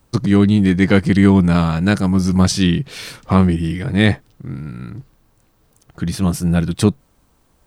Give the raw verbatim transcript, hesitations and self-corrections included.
よにんで出かけるような仲睦ましいファミリーがね、うん、クリスマスになるとちょっ